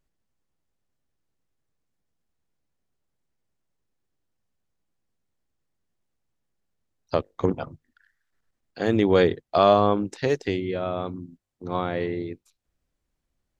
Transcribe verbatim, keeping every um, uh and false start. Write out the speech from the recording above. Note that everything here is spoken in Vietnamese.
Thật công nhận. Anyway, um, thế thì um, ngoài